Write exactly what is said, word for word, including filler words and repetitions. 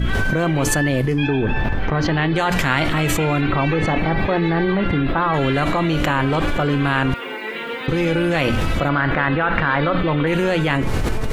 เริ่มหมดเสน่ห์ดึงดูดเพราะฉะนั้นยอดขาย iPhone ของบริษัท Apple นั้นไม่ถึงเป้าแล้วก็มีการลดปริมาณเรื่อยๆประมาณการยอดขายลดลงเรื่อยๆอย่าง